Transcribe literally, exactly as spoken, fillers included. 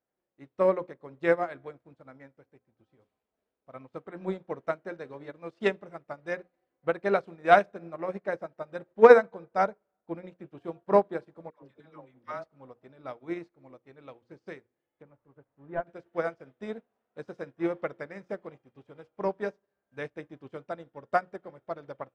y todo lo que conlleva el buen funcionamiento de esta institución. Para nosotros es muy importante el de gobierno siempre Santander, ver que las unidades tecnológicas de Santander puedan contar con una institución propia, así como lo tiene la UIPAS, como lo tiene la U I S, como lo tiene la U C C, que nuestros estudiantes puedan sentir ese sentido de pertenencia con instituciones propias de esta institución tan importante como es para el departamento.